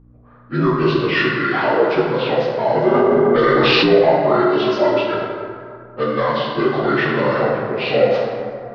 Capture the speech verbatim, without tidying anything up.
In a business should be how I take myself out of it, and it would still operate as if I was in it. And that's the equation that I help people solve.